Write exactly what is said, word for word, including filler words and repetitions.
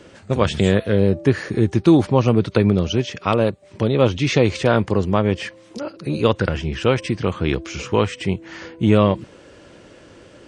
No właśnie, tych tytułów można by tutaj mnożyć, ale ponieważ dzisiaj chciałem porozmawiać no, i o teraźniejszości trochę, i o przyszłości, i o